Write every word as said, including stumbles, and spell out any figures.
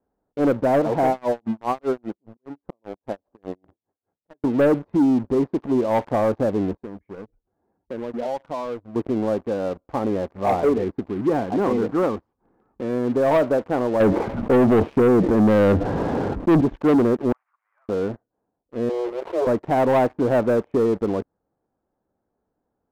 and about okay. how modern wind tunnel testing has led to basically all cars having the same shit. And like yeah. all cars looking like a Pontiac Vibe, basically. Yeah, I no, they're it. gross. And they all have that kind of like oval shape and they're indiscriminate one or the other. And like Cadillacs that have that shape and like